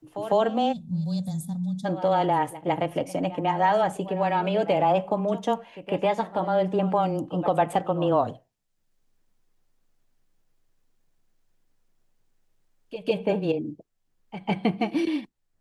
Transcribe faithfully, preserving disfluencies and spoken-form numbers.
informe. Voy a pensar mucho en todas las, las reflexiones que me has dado, así que bueno, amigo, te agradezco mucho que te hayas tomado el tiempo en, en conversar conmigo hoy. Que estés bien.